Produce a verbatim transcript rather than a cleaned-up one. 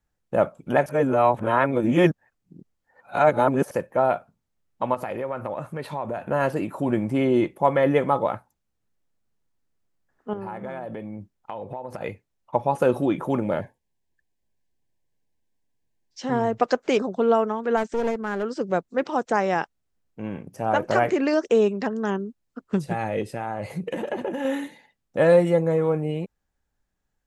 แบบแล้วก็ลองน้ำก็ยื่นเออน้ำหรือเสร็จก็เอามาใส่ได้วันสองวันเออไม่ชอบแล้วน่าจะอีกคู่หนึ่งที่พ่อแม่เลือกมากกว่าอืสุดท้ายก็กลายเป็นมเอาของพ่อมาใส่เขาพ่อเซอร์คู่อีกคู่หนึ่งมาใช่อืมปกติของคนเราเนาะเวลาซื้ออะไรมาแล้วรู้สึกแบบไม่พอใจอ่ะอืมใช่ตอนแรกทั้งทั้งที่เลือกเองทั้งนั้น ใช่ใช่เอ้ยยังไงวันนี้